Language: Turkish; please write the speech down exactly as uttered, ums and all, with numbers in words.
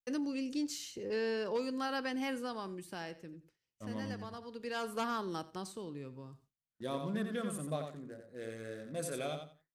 Senin bu ilginç e, oyunlara ben her zaman müsaitim. Sen Tamam hele hocam. bana bunu biraz daha anlat. Nasıl oluyor bu? Ya bu ne biliyor musun? Bak şimdi. eee, mesela